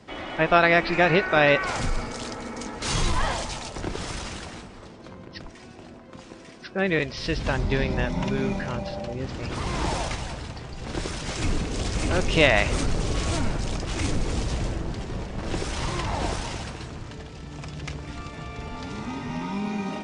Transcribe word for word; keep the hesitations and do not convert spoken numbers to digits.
I thought I actually got hit by it. It's going to insist on doing that moo constantly, isn't he? Okay.